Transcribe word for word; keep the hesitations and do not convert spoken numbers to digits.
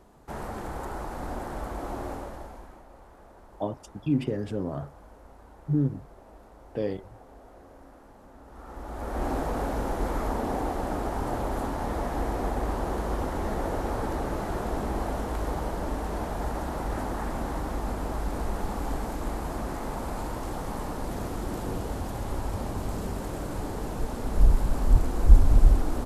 哦，喜剧片是吗？嗯，对，